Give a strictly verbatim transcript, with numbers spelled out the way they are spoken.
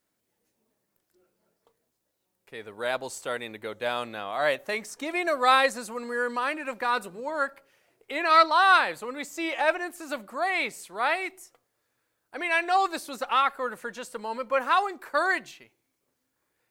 Okay, the rabble's starting to go down now. All right, Thanksgiving arises when we're reminded of God's work in our lives, when we see evidences of grace, right? I mean, I know this was awkward for just a moment, but how encouraging.